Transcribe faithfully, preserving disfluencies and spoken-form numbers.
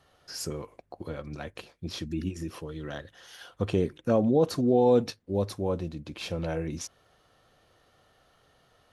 So um, like it should be easy for you, right? Okay. Um, what word? What word in the dictionary is